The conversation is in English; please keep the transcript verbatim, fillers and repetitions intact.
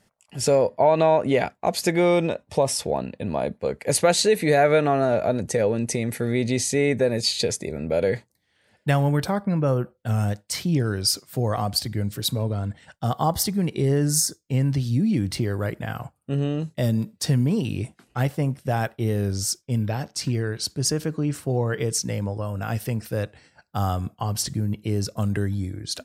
So all in all, yeah, Obstagoon plus one in my book. Especially if you have it on a on a Tailwind team for V G C, then it's just even better. Now, when we're talking about uh, tiers for Obstagoon for Smogon, uh, Obstagoon is in the U U tier right now. Mm-hmm. And to me, I think that is in that tier specifically for its name alone. I think that um, Obstagoon is underused.